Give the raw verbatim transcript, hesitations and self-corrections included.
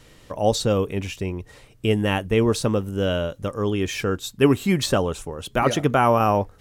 are also interesting in that they were some of the, the earliest shirts. They were huge sellers for us. Bow yeah. Chicka Bow Wow